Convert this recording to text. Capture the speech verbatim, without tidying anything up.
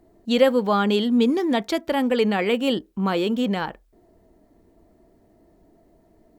இரவு வானில் மின்னும் நட்சத்திரங்களின் அழகில் மயங்கினார்.